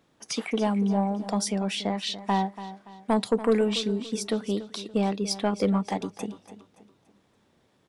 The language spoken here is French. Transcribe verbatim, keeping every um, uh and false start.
particulièrement dans ses recherches à l'anthropologie historique et à l'histoire des mentalités.